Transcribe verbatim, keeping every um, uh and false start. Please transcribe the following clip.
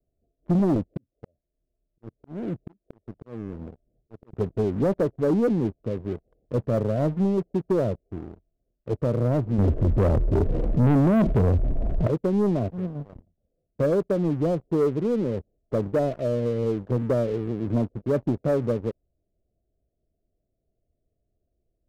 Сильнее чувство. Вот сильнее чувство — это правильно. Вот это, я как военный скажу, это разные ситуации. Это разные ситуации. Не НАТО, а это не НАТО. Поэтому я в свое время, когда, э, когда значит, я писал даже